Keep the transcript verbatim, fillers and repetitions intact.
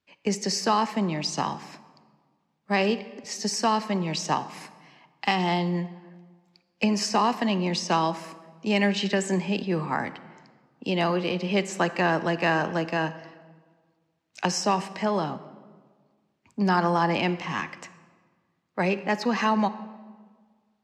is to soften yourself, right? It's to soften yourself. And in softening yourself, the energy doesn't hit you hard. You know, it, it hits like a, like a, like a, a soft pillow. Not a lot of impact, right? That's what, how